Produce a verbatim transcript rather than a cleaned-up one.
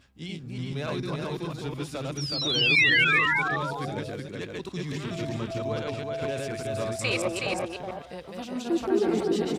I nie miały to że wystarczy wystarczy jak podchodziły do momentu, była jakaś presja. Uważam, że